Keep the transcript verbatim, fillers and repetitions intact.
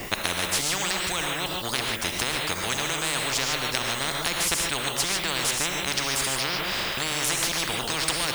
Matignon et les poids lourds, ont répété-t-elle, comme Bruno Le Maire ou Gérald Darmanin, accepteront-ils de rester et de jouer franc jeu? Les équilibres gauche-droite